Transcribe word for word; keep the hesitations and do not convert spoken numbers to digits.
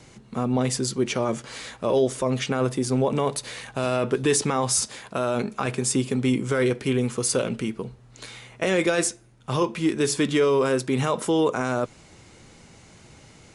Uh, mices which have uh, all functionalities and whatnot, uh, but this mouse uh, I can see can be very appealing for certain people. Anyway guys, I hope you, this video has been helpful. Uh,